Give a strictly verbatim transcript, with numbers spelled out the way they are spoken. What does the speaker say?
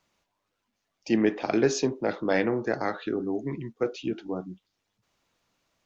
Die Metalle sind nach Meinung der Archäologen importiert worden.